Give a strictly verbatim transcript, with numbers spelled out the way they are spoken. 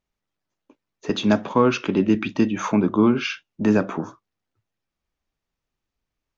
C'est une approche que les députés du Front de gauche désapprouvent.